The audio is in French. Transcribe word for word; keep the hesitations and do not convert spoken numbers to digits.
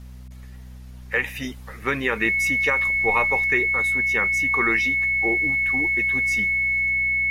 Elle fit venir des psychiatres pour apporter un soutien psychologique aux Hutus et Tutsis.